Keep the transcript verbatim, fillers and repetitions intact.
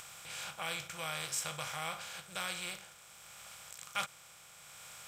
aitwaye Sabaha, naye